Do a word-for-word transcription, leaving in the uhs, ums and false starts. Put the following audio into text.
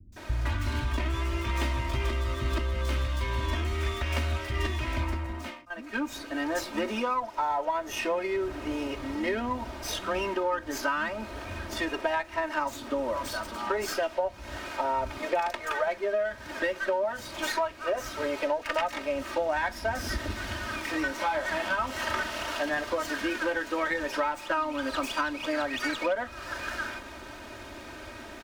Goofs, and in this video uh, I wanted to show you the new screen door design to the back henhouse doors. It's pretty simple. Uh, you got your regular big doors just like this where you can open up and gain full access to the entire henhouse, and then of course the deep litter door here that drops down when it comes time to clean out your deep litter.